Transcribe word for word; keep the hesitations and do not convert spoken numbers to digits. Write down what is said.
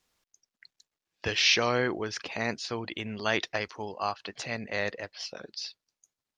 The show was canceled in late April after ten aired episodes.